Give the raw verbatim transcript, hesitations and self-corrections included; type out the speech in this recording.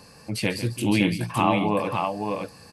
目前是足以 cover cover